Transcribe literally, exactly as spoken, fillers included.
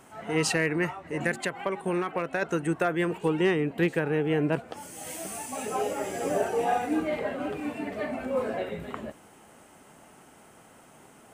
ये साइड में इधर चप्पल खोलना पड़ता है, तो जूता भी हम खोल दिए, एंट्री कर रहे हैं अभी अंदर।